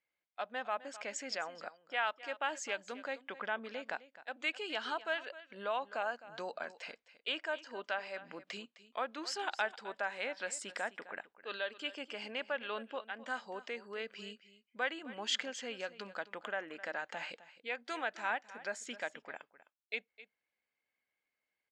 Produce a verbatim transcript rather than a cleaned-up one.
अब मैं वापस कैसे जाऊंगा? क्या आपके पास यकदम का एक टुकड़ा मिलेगा? अब देखिए, यहाँ पर लॉ का दो अर्थ है। एक अर्थ होता है बुद्धि और दूसरा अर्थ होता है रस्सी का टुकड़ा। तो लड़के के कहने पर लोनपो अंधा होते हुए भी बड़ी मुश्किल से यकदम का टुकड़ा लेकर आता है। यकदम अर्थात रस्सी का टुकड़ा।